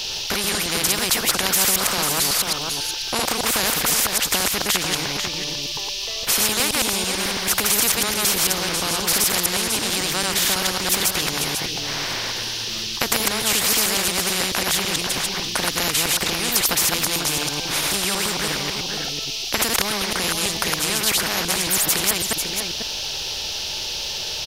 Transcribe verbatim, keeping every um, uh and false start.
Приехали девочек с красного тала. Округ Фэкс, штат Вирджиния. Все медленно, скрестив ноги, сидела на полу с остальными и едва дышала от наслаждения. Этой ночью все завидовали Анжелике, коротающей в кривине последний день. Ее выбрали. Это тоненькая, гибкая девочка, одиннадцати лет.